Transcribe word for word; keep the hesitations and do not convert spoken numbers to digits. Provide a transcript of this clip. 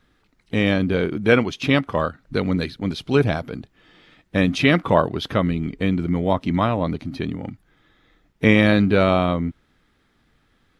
And uh, then it was Champ Car. Then when they when the split happened, and Champ Car was coming into the Milwaukee Mile on the Continuum, and um,